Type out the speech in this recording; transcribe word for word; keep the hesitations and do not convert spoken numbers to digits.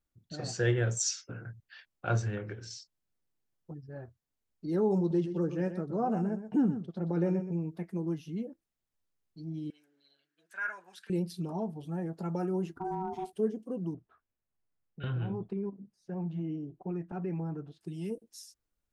Só É, segue as, as regras. pois é. E eu mudei de projeto agora, né? Estou trabalhando com tecnologia e entraram alguns clientes novos, né? Eu trabalho hoje como gestor de produto. Então, eu Uhum. tenho a opção de coletar a demanda dos clientes